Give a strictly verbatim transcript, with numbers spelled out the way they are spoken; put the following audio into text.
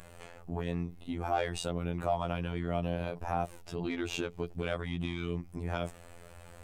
when you hire someone in common, I know you're on a path to leadership with whatever you do. You have